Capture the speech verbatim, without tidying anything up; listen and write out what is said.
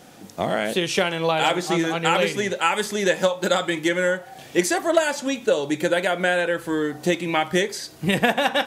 All right. So you're shining a light obviously, on, on your obviously, lady. Obviously, the help that I've been giving her, except for last week, though, because I got mad at her for taking my pics.